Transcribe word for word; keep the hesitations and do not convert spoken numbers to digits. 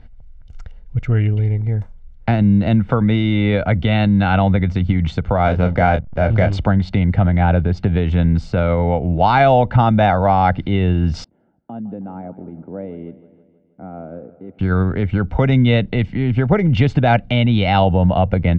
Which way are you leaning here? And and for me, again, I don't think it's a huge surprise. I've got I've got mm-hmm. Springsteen coming out of this division. So while combat rock is undeniably great, uh, if you're if you're putting it if if you're putting just about any album up against